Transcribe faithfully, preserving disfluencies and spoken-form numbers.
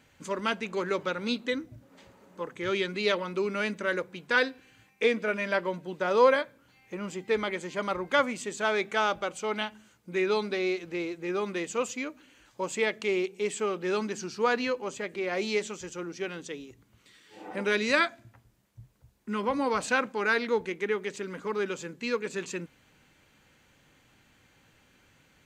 informáticos lo permiten, porque hoy en día cuando uno entra al hospital, entran en la computadora, en un sistema que se llama RUCAF y se sabe cada persona de dónde, de, de dónde es socio, o sea que eso, de dónde es usuario, o sea que ahí eso se soluciona enseguida. En realidad nos vamos a basar por algo que creo que es el mejor de los sentidos, que es el sentido